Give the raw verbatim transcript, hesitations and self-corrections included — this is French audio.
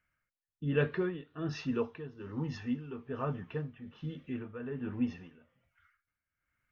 Il accueille ainsi l'orchestre de Louisville, l'Opéra du Kentucky et le Ballet de Louisville.